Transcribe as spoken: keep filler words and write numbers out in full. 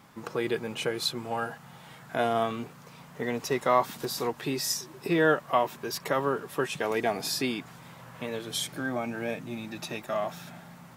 complete it and then show you some more. Um, you're going to take off this little piece here off this cover. First you got to lay down the seat, and there's a screw under it you need to take off.